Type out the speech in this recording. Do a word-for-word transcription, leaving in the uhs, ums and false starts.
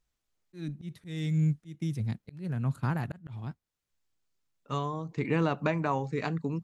Ừ, đi thuê pê tê chẳng hạn, em nghĩ là nó khá là đắt đỏ á. Ờ, thiệt ra là ban đầu thì anh cũng